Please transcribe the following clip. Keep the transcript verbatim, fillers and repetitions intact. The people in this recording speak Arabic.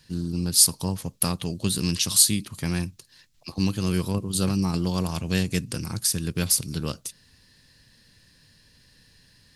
من الثقافة بتاعته وجزء من شخصيته كمان. هما كانوا بيغاروا زمان مع اللغة العربية جدا عكس اللي بيحصل دلوقتي.